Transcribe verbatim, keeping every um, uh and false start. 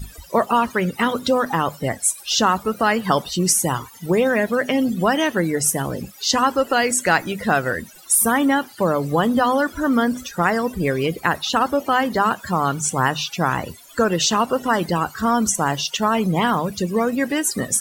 or offering outdoor outfits, Shopify helps you sell. Wherever and whatever you're selling, Shopify's got you covered. Sign up for a one dollar per month trial period at shopify.com slash try. Go to shopify.com slash try now to grow your business,